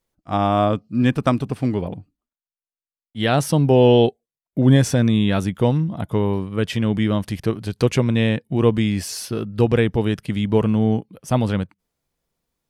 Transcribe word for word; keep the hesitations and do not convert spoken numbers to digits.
A mne to tam toto fungovalo. Ja som bol unesený jazykom, ako väčšinou bývam v týchto... To, čo mne urobí z dobrej poviedky výbornú, samozrejme,